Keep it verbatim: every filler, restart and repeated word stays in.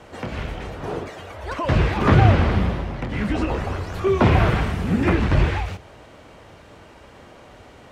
行くぞ。